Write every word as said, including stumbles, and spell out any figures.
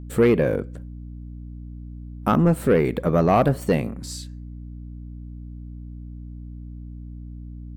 Afraid of. I'm afraid of a lot of things.